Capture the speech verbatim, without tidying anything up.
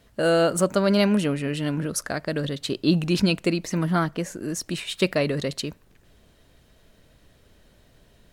Uh, za to oni nemůžou, že, že nemůžou skákat do řeči, i když některý psi možná taky spíš štěkají do řeči.